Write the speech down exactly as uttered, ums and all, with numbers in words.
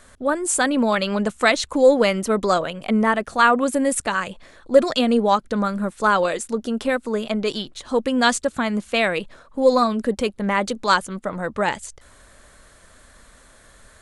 One sunny morning when the fresh, cool winds were blowing and not a cloud was in the sky, little Annie walked among her flowers, looking carefully into each, hoping thus to find the fairy who alone could take the magic blossom from her breast.